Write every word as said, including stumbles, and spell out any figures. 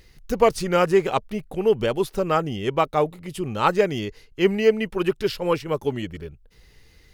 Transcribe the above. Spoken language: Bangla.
ভাবতে পারছি না যে আপনি কোনও ব্যবস্থা না নিয়ে বা কাউকে কিছু না জানিয়ে এমনি এমনি প্রোজেক্টের সময়সীমা কমিয়ে দিলেন।